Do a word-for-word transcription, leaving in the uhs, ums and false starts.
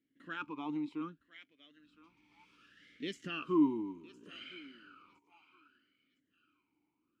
Crap of Aljamain Sterling? Crap of Aljamain Sterling? It's tough. Ooh. It's tough.